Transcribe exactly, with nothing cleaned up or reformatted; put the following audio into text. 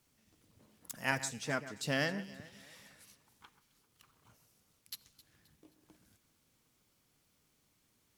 Acts in chapter ten.